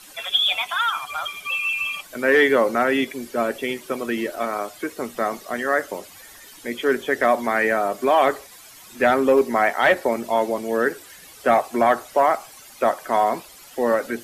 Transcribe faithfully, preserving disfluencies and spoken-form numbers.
And there you go. Now you can uh, change some of the uh, system sounds on your iPhone. Make sure to check out my uh, blog. Download my iPhone, all one word, dot blogspot dot com for this